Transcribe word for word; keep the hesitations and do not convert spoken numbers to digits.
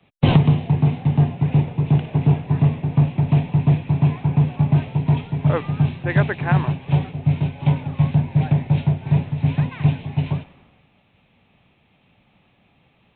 Oh, they got the camera.